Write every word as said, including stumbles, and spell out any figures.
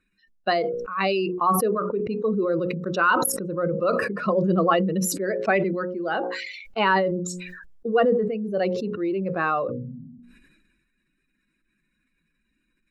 But I also work with people who are looking for jobs because I wrote a book called An Alignment of Spirit, Finding Work You Love. And one of the things that I keep reading about